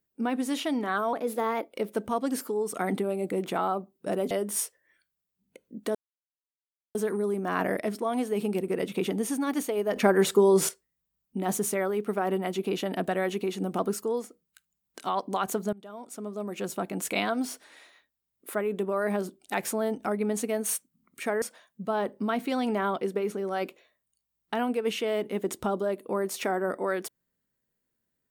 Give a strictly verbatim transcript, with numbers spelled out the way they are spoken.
My position now is that if the public schools aren't doing a good job at kids, does, does it really matter? As long as they can get a good education. This is not to say that charter schools necessarily provide an education, a better education than public schools. All, lots of them don't. Some of them are just fucking scams. Freddie DeBoer has excellent arguments against charters. But my feeling now is basically like, I don't give a shit if it's public or it's charter or it's